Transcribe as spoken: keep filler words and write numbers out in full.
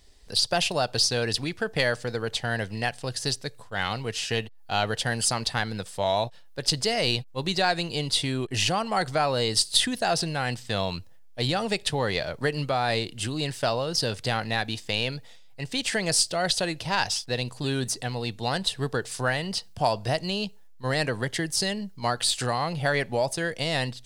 a special episode as we prepare for the return of Netflix's The Crown, which should uh, return sometime in the fall. But today, we'll be diving into Jean-Marc Vallée's two thousand nine film, A Young Victoria, written by Julian Fellowes of Downton Abbey fame, and featuring a star-studded cast that includes Emily Blunt, Rupert Friend, Paul Bettany, Miranda Richardson, Mark Strong, Harriet Walter, and